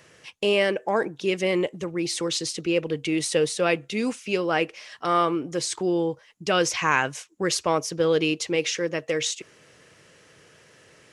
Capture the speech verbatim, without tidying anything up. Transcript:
and aren't given the resources to be able to do so. So I do feel like um, the school does have responsibility to make sure that their students